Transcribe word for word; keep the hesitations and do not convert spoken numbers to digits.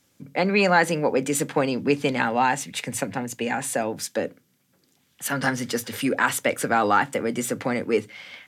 and realising what we're disappointed with in our lives, which can sometimes be ourselves, but sometimes it's just a few aspects of our life that we're disappointed with.